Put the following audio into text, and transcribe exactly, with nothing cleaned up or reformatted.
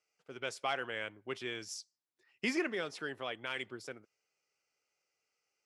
for the best Spider-Man, which is he's going to be on screen for like ninety percent of the